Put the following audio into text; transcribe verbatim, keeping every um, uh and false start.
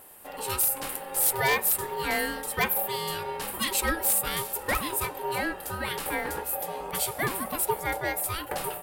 Juste soit furieux, soit fine, des choses saines, pas des opinions pour un toast. Mais je sais pas vous, qu'est-ce que vous en pensez?